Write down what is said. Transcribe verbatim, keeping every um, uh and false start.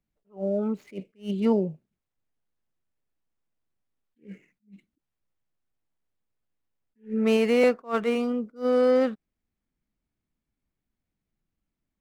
ROM CPU. मेरे according